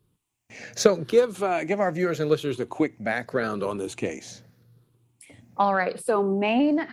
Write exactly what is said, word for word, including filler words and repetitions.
So give uh, give our viewers and listeners a quick background on this case. All right. So Maine